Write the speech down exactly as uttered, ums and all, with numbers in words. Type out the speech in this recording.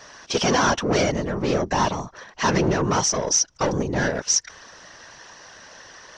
He cannot win in a real battle, having no muscles, only nerves.